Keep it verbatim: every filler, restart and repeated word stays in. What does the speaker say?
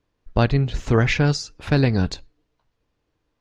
Bei den Thrashers verlängert.